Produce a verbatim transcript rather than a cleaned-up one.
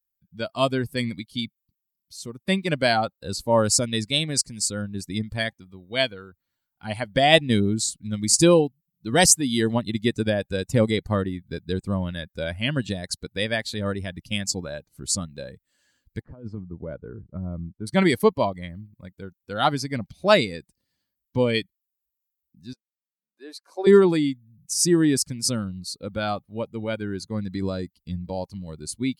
the other thing that we keep sort of thinking about as far as Sunday's game is concerned is the impact of the weather. I have bad news. You know, we still, the rest of the year, want you to get to that uh, tailgate party that they're throwing at uh, Hammerjacks, but they've actually already had to cancel that for Sunday because of the weather. Um, there's going to be a football game. Like, they're they're obviously going to play it, but just there's clearly serious concerns about what the weather is going to be like in Baltimore this week.